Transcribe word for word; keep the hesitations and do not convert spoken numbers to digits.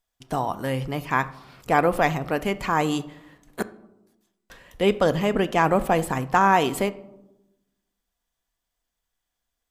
ต่อเลยนะคะการรถไฟแห่งประเทศไทยได้เปิดให้บริการรถไฟสายใต้เส้น